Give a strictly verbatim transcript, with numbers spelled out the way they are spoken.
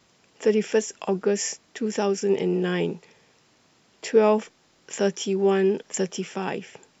thirty First August two thousand and nine twelve thirty one thirty five